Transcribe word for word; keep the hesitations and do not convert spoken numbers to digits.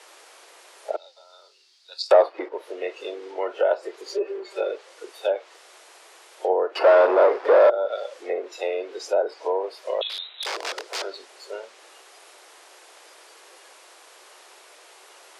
um, that stops people from making more drastic decisions that protect or try and like uh, maintain the status quo as far as I'm concerned.